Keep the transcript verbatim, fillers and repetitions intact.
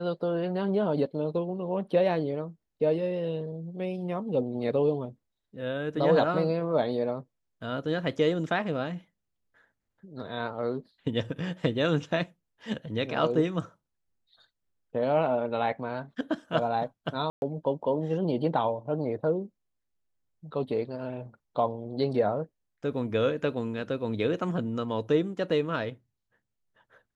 tôi, tôi nhớ nhớ hồi dịch là tôi cũng đâu có chơi ai nhiều đâu, chơi với ờ, mấy nhóm gần nhà tôi không à, Ờ, tôi đâu nhớ có hồi gặp mấy, đó. mấy bạn gì đâu. Ờ, tôi nhớ thầy chơi với Minh Phát thì phải. À ừ. nhớ thầy nhớ Minh Phát, nhớ cái áo Ừ tím không? thì đó là Đà Lạt mà, Đà Lạt nó cũng cũng cũng rất nhiều chuyến tàu, rất nhiều thứ, câu chuyện ờ, còn dang dở. Tôi còn gửi tôi còn tôi còn giữ tấm hình màu tím trái tim á thầy.